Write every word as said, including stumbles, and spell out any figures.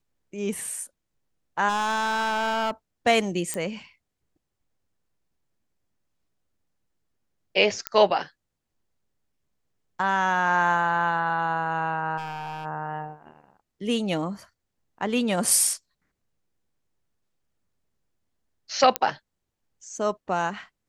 Is apéndice. Escoba. A liños. Aliños. Sopa. Sopa.